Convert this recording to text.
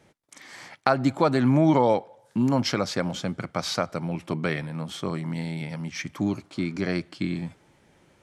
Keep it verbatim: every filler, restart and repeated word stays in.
Al di qua del muro non ce la siamo sempre passata molto bene, non so, i miei amici turchi, grechi.